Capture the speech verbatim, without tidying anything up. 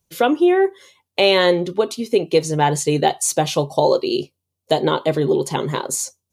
from here? And what do you think gives Nevada City that special quality that not every little town has?